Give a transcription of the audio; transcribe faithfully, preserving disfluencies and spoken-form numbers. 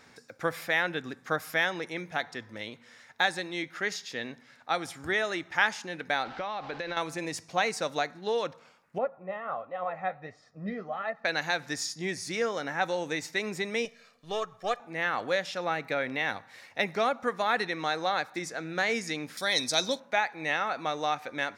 profoundly, profoundly impacted me. As a new Christian, I was really passionate about God, but then I was in this place of like, Lord, what now? Now I have this new life and I have this new zeal and I have all these things in me. Lord, what now? Where shall I go now? And God provided in my life these amazing friends. I look back now at my life at Mount